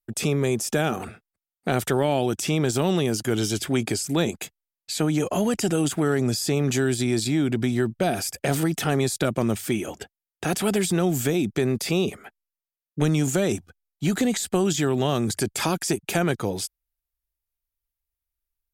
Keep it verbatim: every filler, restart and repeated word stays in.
teammates down. After all, a team is only as good as its weakest link, so you owe it to those wearing the same jersey as you to be your best every time you step on the field. That's why there's no vape in team. When you vape, you can expose your lungs to toxic chemicals